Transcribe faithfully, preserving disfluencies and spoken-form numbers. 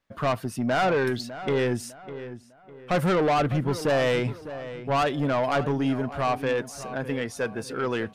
prophecy matters is, is I've heard a lot of people say, well, you know, I believe in prophets. And I think I said this earlier